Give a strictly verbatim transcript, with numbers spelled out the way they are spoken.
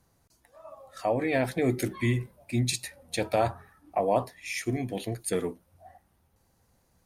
Хаврын анхны өдөр би Гинжит жадаа аваад Шүрэн буланг зорив.